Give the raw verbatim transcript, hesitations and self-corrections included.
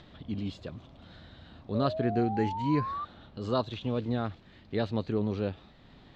и листьям. У нас передают дожди с завтрашнего дня. Я смотрю, он уже